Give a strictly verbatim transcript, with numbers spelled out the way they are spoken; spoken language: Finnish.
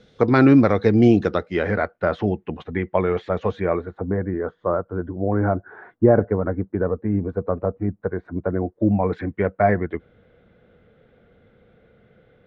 Mä en ymmärrä oikein, minkä takia herättää suuttumusta niin paljon jossain sosiaalisessa mediassa, että se on ihan järkevänäkin pitävät ihmiset antaa Twitterissä mitä niin kummallisimpia päivityksiä.